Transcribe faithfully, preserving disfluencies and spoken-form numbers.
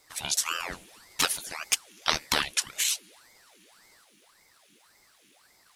was very difficult and dangerous.